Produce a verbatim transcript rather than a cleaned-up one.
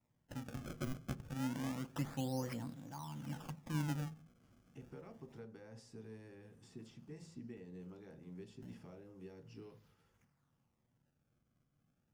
tifosi, Madonna. E però potrebbe essere, se ci pensi bene, magari invece di fare un viaggio